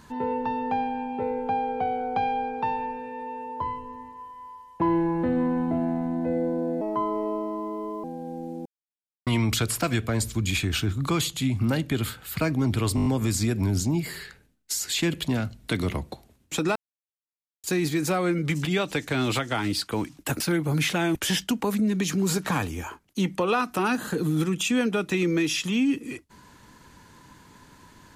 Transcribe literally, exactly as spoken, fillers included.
Nim przedstawię Państwu dzisiejszych gości, najpierw fragment rozmowy z jednym z nich z sierpnia tego roku. Przed laty zwiedzałem bibliotekę żagańską. Tak sobie pomyślałem, przecież tu powinny być muzykalia. I po latach wróciłem do tej myśli